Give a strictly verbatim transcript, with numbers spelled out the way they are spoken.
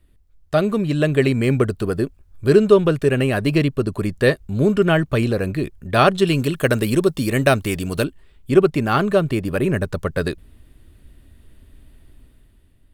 தங்கும் இல்லங்களை மேம்படுத்துவது, விருந்தோம்பல் திறனை அதிகரிப்பது குறித்த மூன்று நாள் பயிலரங்கு டார்ஜிலிங்கில் கடந்த இருபத்து இரண்டாம் தேதி முதல் இருபத்து நான்காம் தேதி வரை நடத்தப்பட்டது.